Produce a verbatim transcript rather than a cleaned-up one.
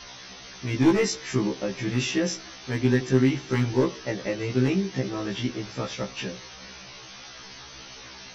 We do this through a judicious regulatory framework and enabling technology infrastructure.